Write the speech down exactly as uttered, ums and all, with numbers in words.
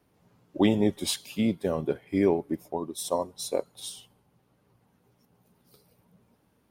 We need to ski down the hill before the sun sets.